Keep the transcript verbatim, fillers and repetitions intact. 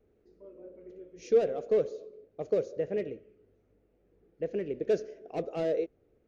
Sure, of course, of course, definitely, definitely, because uh, uh,